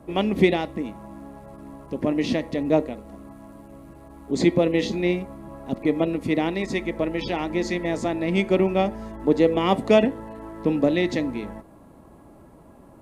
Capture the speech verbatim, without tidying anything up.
मन फिराते हैं तो परमेश्वर चंगा करता है। उसी परमेश्वर ने आपके मन फिराने से कि परमेश्वर आगे से मैं ऐसा नहीं करूंगा, मुझे माफ कर, तुम भले चंगे।